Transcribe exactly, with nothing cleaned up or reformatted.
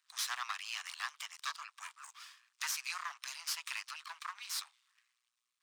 acusar a María delante de todo el pueblo, decidió romper en secreto el compromiso.